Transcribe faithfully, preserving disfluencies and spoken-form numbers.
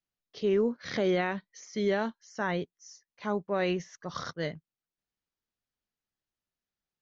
Cyw, chaeau, suo, saets, cowbois, gochdy.